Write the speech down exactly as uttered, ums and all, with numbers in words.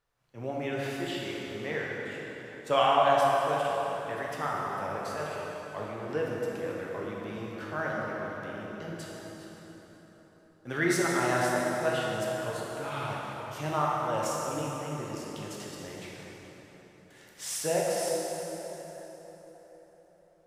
and want me to officiate the marriage. So I'll ask the question every time without exception. Are you living together? Are you being currently are you being intimate? And the reason I ask that question is because God cannot bless anything that is against his nature. Sex